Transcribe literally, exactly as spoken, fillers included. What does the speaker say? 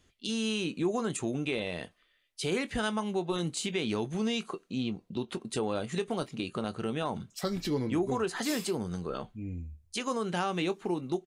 이 요거는 좋은 게 제일 편한 방법은 집에 여분의 이 노트 저 뭐야 휴대폰 같은 게 있거나 그러면 사진 찍어 놓는 요거를 거? 사진을 찍어 놓는 거예요. 음. 찍어 놓은 다음에 옆으로 놓,